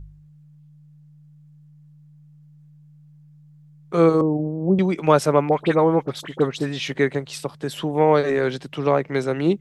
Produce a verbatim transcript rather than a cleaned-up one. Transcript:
Euh, oui, oui, moi ça m'a manqué énormément parce que comme je t'ai dit, je suis quelqu'un qui sortait souvent et euh, j'étais toujours avec mes amis.